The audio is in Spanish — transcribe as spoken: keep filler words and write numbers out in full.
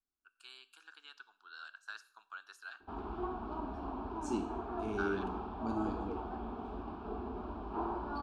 ¿Qué, ¿Qué es lo que tiene tu computadora? ¿Sabes qué componentes trae? Sí, eh, bueno,